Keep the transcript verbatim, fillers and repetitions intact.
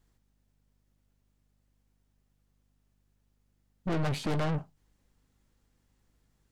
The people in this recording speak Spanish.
Me imagino